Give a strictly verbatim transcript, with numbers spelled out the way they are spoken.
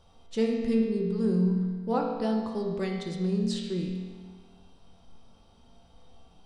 J. Pinkney Bloom walked down Cold Branch's main street.